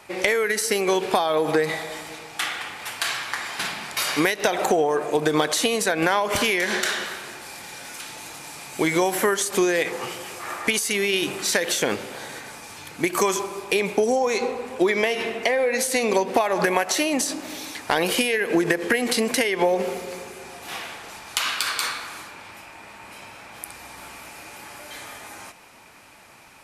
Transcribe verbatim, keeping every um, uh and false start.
Every single part of the metal core of the machines are now here. We go first to the P C B section, because in Pujuy we make every single part of the machines, and here with the printing table